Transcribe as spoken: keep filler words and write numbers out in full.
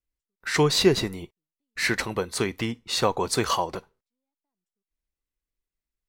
说谢谢你是成本最低、效果最好的。